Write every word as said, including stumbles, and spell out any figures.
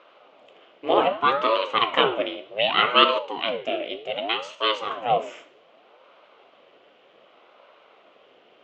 More importantly for the company, we are ready to enter into the next phase of growth.